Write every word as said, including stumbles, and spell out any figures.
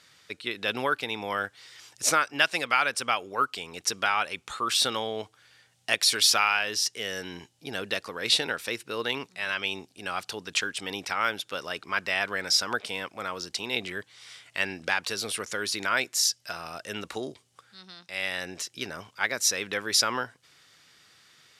Like it doesn't work anymore. It's not nothing about it's about working. It's about a personal exercise in, you know, declaration or faith building. And I mean, you know, I've told the church many times, but like my dad ran a summer camp when I was a teenager, and baptisms were Thursday nights uh, in the pool. Mm-hmm. And, you know, I got saved every summer.